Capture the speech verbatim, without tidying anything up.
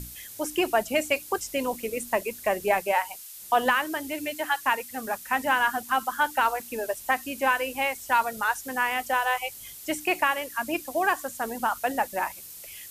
उसकी वजह से कुछ दिनों के लिए स्थगित कर दिया गया है और लाल मंदिर में जहां कार्यक्रम रखा जा रहा था वहां कावड़ की व्यवस्था की जा रही है। श्रावण मास मनाया जा रहा है, जिसके कारण अभी थोड़ा सा समय वहां पर लग रहा है।